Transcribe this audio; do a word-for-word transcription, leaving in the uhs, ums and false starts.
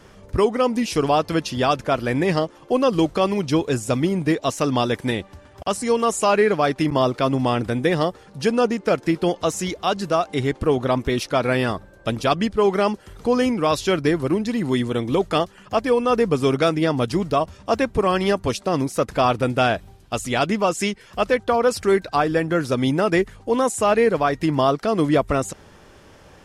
Programme ਦੀ ਸ਼ੁਰੂਆਤ ਵਿੱਚ ਯਾਦ ਕਰ ਲੈਂਦੇ ਹਾਂ ਉਹਨਾਂ ਲੋਕਾਂ ਨੂੰ ਜੋ ਇਸ ਜ਼ਮੀਨ ਦੇ ਅਸਲ ਮਾਲਕ ਨੇ। ਅਸੀਂ ਉਹਨਾਂ ਸਾਰੇ ਰਵਾਇਤੀ ਮਾਲਕਾਂ ਨੂੰ ਮਾਣ ਦਿੰਦੇ ਹਾਂ ਜਿਨ੍ਹਾਂ ਦੀ ਧਰਤੀ ਤੋਂ ਅਸੀਂ ਅੱਜ ਦਾ ਇਹ ਪ੍ਰੋਗਰਾਮ ਪੇਸ਼ ਕਰ ਰਹੇ ਹਾਂ। ਪੰਜਾਬੀ ਪ੍ਰੋਗਰਾਮ ਕੁਲੀਨ ਰਾਸ਼ਟਰ ਦੇ ਵਰੁੰਜਰੀ ਵੂਈਵਰੰਗ ਲੋਕਾਂ ਅਤੇ ਉਹਨਾਂ ਦੇ ਬਜ਼ੁਰਗਾਂ ਦੀਆਂ ਮੌਜੂਦਾ ਅਤੇ ਪੁਰਾਣੀਆਂ ਪੁਸ਼ਤਾਂ ਨੂੰ ਸਤਿਕਾਰ ਦਿੰਦਾ ਹੈ। ਅਸੀਂ ਆਦੀਵਾਸੀ ਅਤੇ ਟੋਰਸ ਸਟ੍ਰੇਟ ਆਈਲੈਂਡਰ ਜ਼ਮੀਨਾਂ ਦੇ ਉਹਨਾਂ ਸਾਰੇ ਰਵਾਇਤੀ ਮਾਲਕਾਂ ਨੂੰ ਵੀ ਆਪਣਾ